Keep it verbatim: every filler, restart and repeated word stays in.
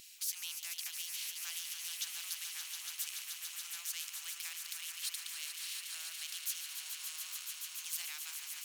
Musíme im dať, aby mali niečo na rozbeh na ambulancie. Možno naozaj lekár, ktorý vyštuduje medicínu, nezarába